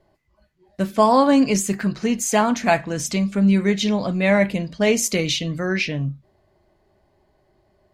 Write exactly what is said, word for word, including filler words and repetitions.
The following is the complete soundtrack listing from the original American PlayStation version.